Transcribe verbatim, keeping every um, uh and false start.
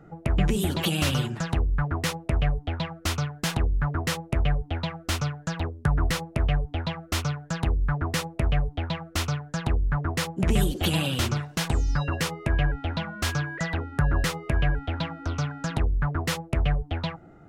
Video game. Video game.